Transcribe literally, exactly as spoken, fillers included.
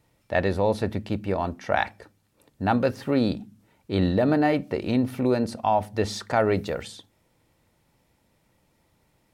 That is also to keep you on track. Number three, eliminate the influence of discouragers.